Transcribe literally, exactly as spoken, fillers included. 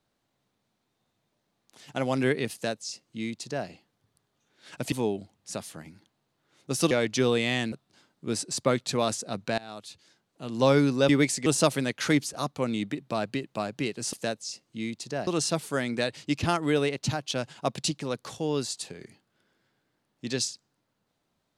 And I wonder if that's you today. A physical suffering. The sort of Julianne was spoke to us about a low level a few weeks ago, of suffering that creeps up on you bit by bit by bit. As if that's you today. A sort of suffering that you can't really attach a, a particular cause to. You just